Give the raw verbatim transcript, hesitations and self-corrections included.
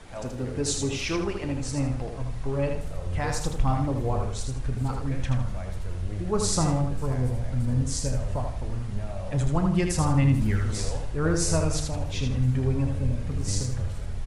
that this was surely an example of bread cast upon the waters that could not return. He was silent for a little and then said thoughtfully, as one gets on in years, there is satisfaction in doing a thing for the sake of it.